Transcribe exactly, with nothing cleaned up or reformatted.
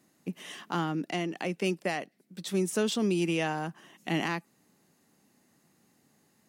Um, and I think that between social media and act